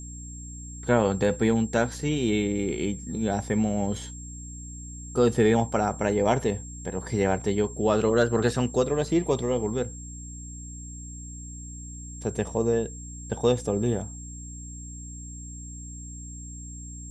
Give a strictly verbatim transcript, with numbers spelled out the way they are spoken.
Claro, te pido un taxi y, y hacemos, coincidimos para, para llevarte. Pero es que llevarte yo cuatro horas, porque son cuatro horas ir, cuatro horas volver. O sea, te jode, te jodes todo el día.